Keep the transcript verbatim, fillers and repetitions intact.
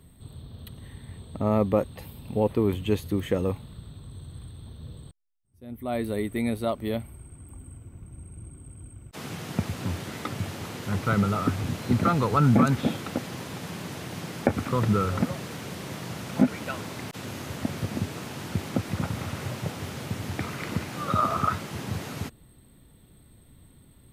uh, but water was just too shallow. Sandflies are eating us up here. I climb a lot. In front got one branch across the